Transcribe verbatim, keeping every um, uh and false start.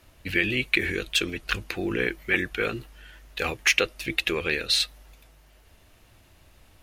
Die Valley gehört zur Metropole Melbourne, der Hauptstadt Victorias.